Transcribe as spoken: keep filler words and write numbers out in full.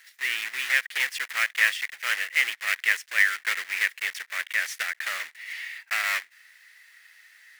the We Have Cancer podcast. You can find it at any podcast player. Go to we have cancer podcast dot com. Uh,